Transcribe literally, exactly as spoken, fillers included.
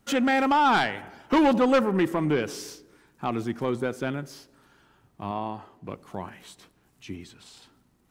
Wretched man am I? Who will deliver me from this? How does he close that sentence? Ah, uh, but Christ, Jesus.